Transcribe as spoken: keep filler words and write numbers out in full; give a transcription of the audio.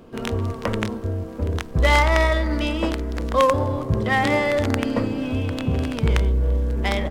Tell me, oh, tell me.